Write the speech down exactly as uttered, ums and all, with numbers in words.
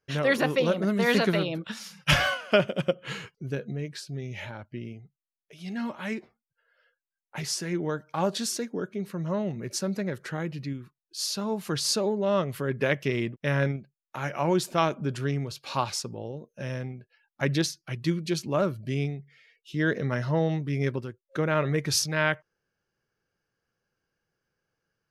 No, There's a theme. Let, let There's a theme. A, that makes me happy. You know, I I say work, I'll just say working from home. It's something I've tried to do so for so long, for a decade. And I always thought the dream was possible. And I just, I do just love being here in my home, being able to go down and make a snack,